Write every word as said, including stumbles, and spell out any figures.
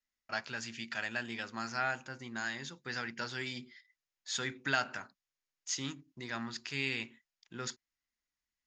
para clasificar en las ligas más altas ni nada de eso, pues ahorita soy, soy plata, ¿sí? Digamos que los